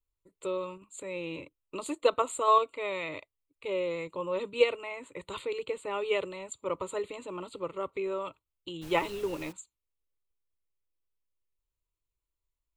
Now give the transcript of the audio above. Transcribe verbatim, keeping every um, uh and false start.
Esto, sí. No sé si te ha pasado que, que cuando es viernes, estás feliz que sea viernes, pero pasa el fin de semana súper rápido y ya es lunes.